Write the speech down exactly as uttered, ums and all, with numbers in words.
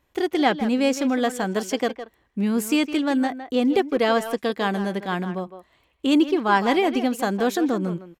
ചിത്രത്തിൽ അഭിനിവേശമുള്ള സന്ദർശകർ മ്യൂസിയത്തിൽ വന്ന് എൻറെ പുരാവസ്തുക്കൾ കാണുന്നത് കാണുമ്പോ എനിക്ക് വളരെയധികം സന്തോഷം തോന്നുന്നു.